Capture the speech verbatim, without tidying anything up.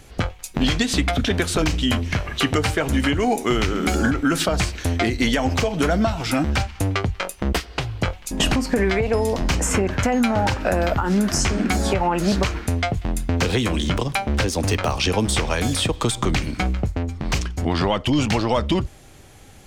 L'idée, c'est que toutes les personnes qui, qui peuvent faire du vélo euh, le, le fassent. Et il y a encore de la marge. Hein. Je pense que le vélo, c'est tellement euh, un outil qui rend libre. Rayon libre, présenté par Jérôme Sorel sur Cause Commune. Bonjour à tous, bonjour à toutes.